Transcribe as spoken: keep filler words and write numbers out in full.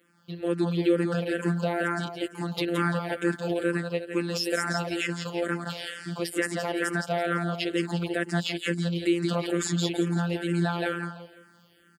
Il modo migliore per ricordarti è continuare a percorrere quelle strade che c'è ancora. In questi anni è stata la voce dei comitati cittadini dentro al Consiglio Comunale di Milano.